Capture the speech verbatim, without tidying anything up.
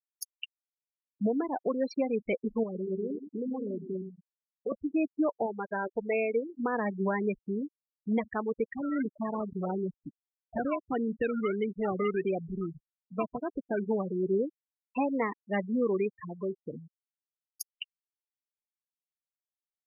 Mũmera ũrĩa ũciarĩte ihũa rĩrĩ nĩ mũrenge. Ũtigĩtio o mathangũ merĩ ma rangi wa nyeki na kamũtĩ kanini ka rangi wa nyeki karĩa kanyitĩrĩirwo nĩ ihũa rĩrĩ rĩa blue. Gatagatĩ ka ihũa rĩrĩ hena gathiũrũrĩ ka ngoikoni.